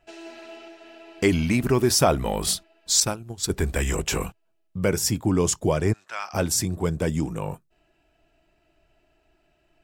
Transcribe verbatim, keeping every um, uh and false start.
El libro de Salmos, Salmo setenta y ocho, versículos cuarenta al cincuenta y uno.